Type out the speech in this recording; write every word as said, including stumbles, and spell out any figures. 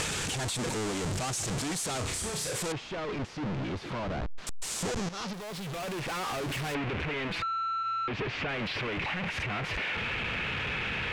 catching all of your bus to do so. Swift's first show in Sydney is Friday. More than half of Aussie voters are okay with the P M's stage three tax cuts.